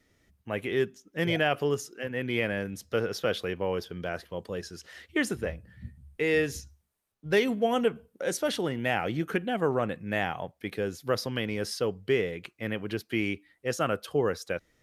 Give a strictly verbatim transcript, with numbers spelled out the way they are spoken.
Like it's Indianapolis yeah. and Indiana, and especially have always been basketball places. Here's the thing is they want to, especially now, you could never run it now because WrestleMania is so big and it would just be, it's not a tourist destination.